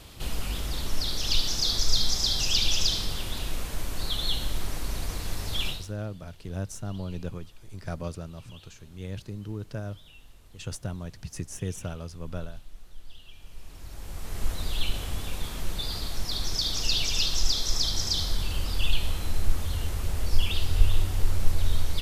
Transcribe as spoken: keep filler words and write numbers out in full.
Bárki lehet számolni, de hogy inkább az lenne a fontos, hogy miért indult el, és aztán majd picit szétszálazva bele.